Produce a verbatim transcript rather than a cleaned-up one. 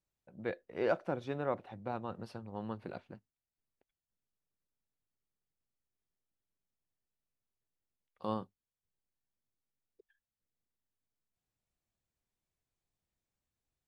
ب... ايه اكتر جينرا بتحبها م- مثلا عموما في الافلام؟ اه.